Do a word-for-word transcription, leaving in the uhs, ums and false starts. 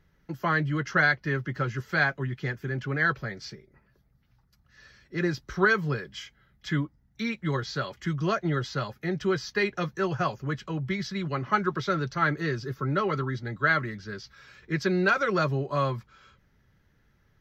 find you attractive because you're fat or you can't fit into an airplane seat. It is privilege to eat yourself, to glutton yourself into a state of ill health, which obesity one hundred percent of the time is, if for no other reason than gravity exists. It's another level of